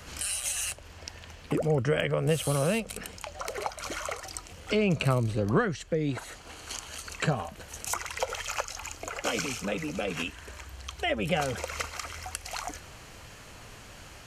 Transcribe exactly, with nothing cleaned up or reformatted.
Bit more drag on this one, I think. In comes the roast beef carp. Maybe, maybe, maybe. There we go.